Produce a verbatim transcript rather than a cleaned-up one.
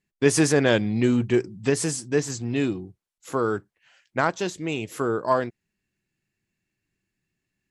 This isn't a new. This is this is new for not just me, for our